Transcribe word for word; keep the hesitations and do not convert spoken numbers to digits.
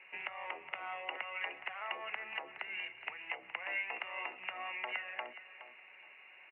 rolling down in the deep when your brain goes numb, yeah.